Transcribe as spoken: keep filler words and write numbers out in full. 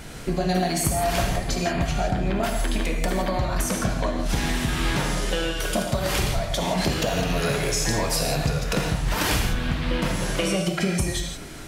Jobban nem meri szerveket csinálni, most hagyom mimat. Kitéptem magam a mászókából. Csappan egy hajcsomon. Utánom az egész nyolc helyen törtem. Az egyik végzést